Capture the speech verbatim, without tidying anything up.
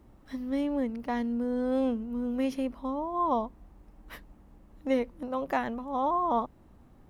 มันไม่เหมือนกันมึงมึงไม่ใช่พ่อเด็กมันต้องการพ่อ